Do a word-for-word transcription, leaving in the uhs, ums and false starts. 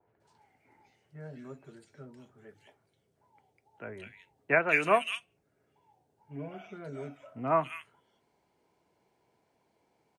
Ya, no te lo está muy correcto. Está bien. ¿Ya desayunó? No, todavía no. No.